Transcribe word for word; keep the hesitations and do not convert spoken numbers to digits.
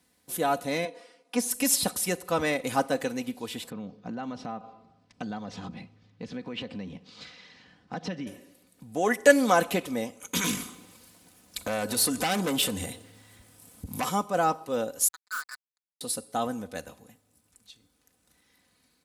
खसूसियात हैं, किस किस शख्सियत का मैं इहाता करने की कोशिश करूं? अल्लामा साहब अल्लामा साहब हैं, इसमें कोई शक नहीं है। अच्छा जी, बोल्टन मार्केट में जो सुल्तान मेंशन है वहाँ पर आप सौ सत्तावन में पैदा हुए।